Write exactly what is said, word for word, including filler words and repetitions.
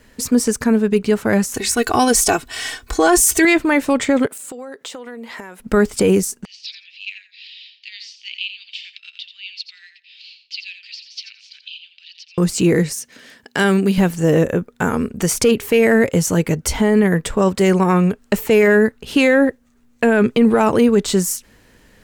Christmas is kind of a big deal for us. There's like all this stuff. Plus, three of my four children, four children have birthdays. This time of year, there's the annual trip up to Williamsburg to go to Christmastown. It's not annual, but it's most years. Um, we have the um, the state fair is like a ten or twelve day long affair here um, in Raleigh, which is